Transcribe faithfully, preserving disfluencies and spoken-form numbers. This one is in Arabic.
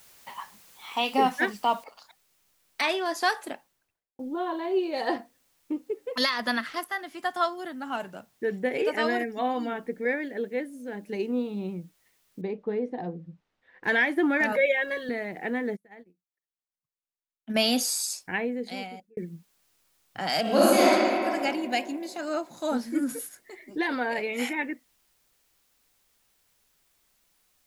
حاجة في صح. الطبخ. ايوه شاطرة. الله عليا. لا ده انا حاسة ان في تطور النهاردة. في تصدقي تطور انا اه مع كتير. تكرار الالغاز هتلاقيني بقيت كويسه قوي. انا عايزه المره طب الجايه انا اللي انا اللي اسالك. ماشي. عايزه اشوفك آه كده. آه بصي أنا كده غريبة اكيد مش هجاوب خالص. لا، ما يعني في حاجات